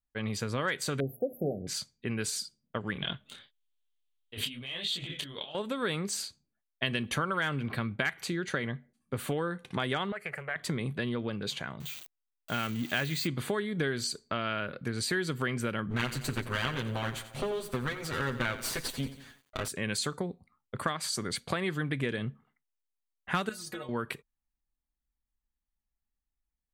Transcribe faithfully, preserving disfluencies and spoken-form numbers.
And he says, all right, so there's six rings in this arena. If you manage to get through all of the rings and then turn around and come back to your trainer before my Yanma can come back to me, then you'll win this challenge. Um, as you see before you, there's uh, there's a series of rings that are mounted to the ground in large poles. The rings are about six feet uh, in a circle across, so there's plenty of room to get in. How this is going to work